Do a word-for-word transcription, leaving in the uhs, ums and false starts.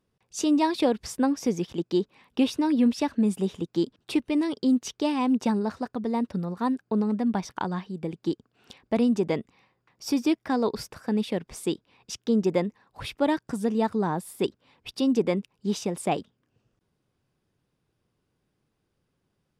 شىنجاڭ شورپىسىنىڭ سۈزۈكلۈكى، گۆشنىڭ يۇمشاق مىزلىكلىكى، چۆپىنىڭ ئىنچىكە ھەم جانلىقلىقى بىلەن تونۇلغان ئۇنىڭدىن باشقا ئالاھىدىلىكى. بىرىنچىدىن، سۈزۈك كالا ئۇستىخىنى شورپىسى. ئىككىنچىدىن، خۇشپۇراق قىزىل ياغ لازىسى. ئۈچىنچىدىن، يېشىل سەي.